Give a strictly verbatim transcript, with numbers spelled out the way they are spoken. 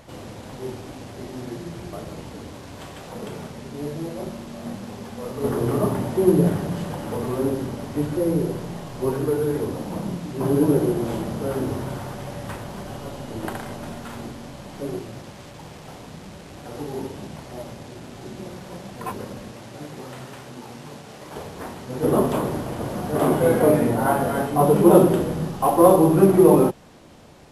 আপনারা বুঝলেন কিভাবে?